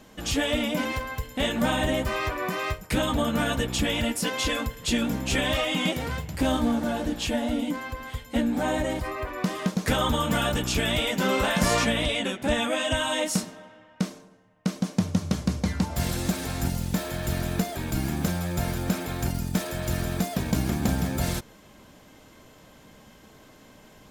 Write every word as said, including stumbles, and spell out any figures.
Train and ride it. Come on, ride the train. It's a choo-choo train. Come on, ride the train and ride it. Come on, ride the train, the last train to paradise.